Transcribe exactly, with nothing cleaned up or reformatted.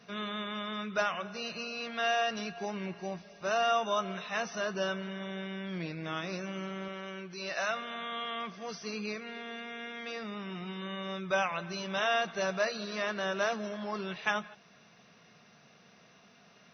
بعد إيمانكم كفارا حسدا من عند أنفسهم من بعد ما تبين لهم الحق